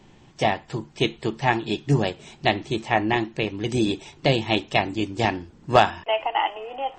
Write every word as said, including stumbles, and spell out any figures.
จากทุกทิศทุกทางอีกด้วยดังที่ท่านนางเปรมฤดีได้ให้การยืนยันว่าในขณะนี้เนี่ย